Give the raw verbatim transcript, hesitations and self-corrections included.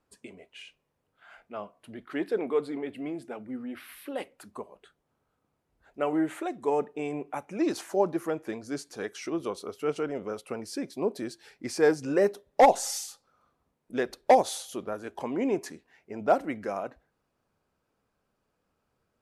image. Now, to be created in God's image means that we reflect God. Now, we reflect God in at least four different things this text shows us, especially in verse twenty-six. Notice, it says, let us, let us, so that's a community. In that regard,